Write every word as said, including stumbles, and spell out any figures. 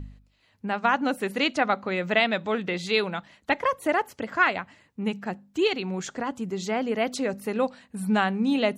Navadno se srečava, ko je vreme bolj deževno. Takrat se rad sprehaja. Nekateri mu v škrati deželi rečejo celo znanilec